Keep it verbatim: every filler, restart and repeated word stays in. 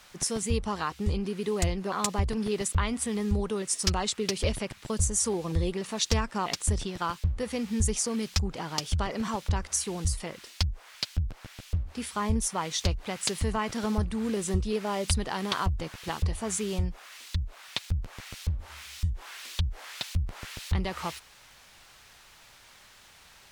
zur separaten individuellen Bearbeitung jedes einzelnen Moduls, zum Beispiel durch Effektprozessoren, Regelverstärker et cetera, befinden sich somit gut erreichbar im Hauptaktionsfeld. Die freien zwei Steckplätze für weitere Module sind jeweils mit einer Abdeckplatte versehen. An der Kopf